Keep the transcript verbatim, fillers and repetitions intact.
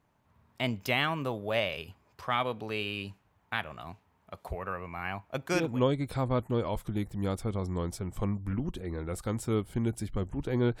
And down the way, probably, I don't know, a quarter of a mile, a good way. Neu gecovert, neu aufgelegt im Jahr zwanzig neunzehn von Blutegel. Das Ganze findet sich bei Blutegel